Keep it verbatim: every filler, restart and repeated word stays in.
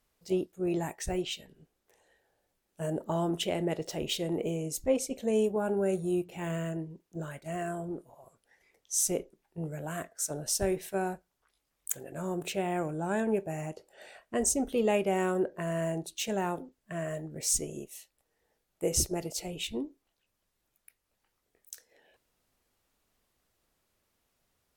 deep relaxation. An armchair meditation is basically one where you can lie down or sit and relax on a sofa, in an armchair, or lie on your bed and simply lay down and chill out and receive this meditation.